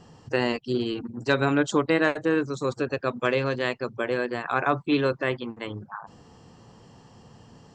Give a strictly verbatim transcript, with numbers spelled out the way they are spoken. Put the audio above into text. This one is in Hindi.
तो है कि जब हम लोग छोटे रहते थे तो सोचते थे कब बड़े हो जाए कब बड़े हो जाए, और अब फील होता है कि नहीं।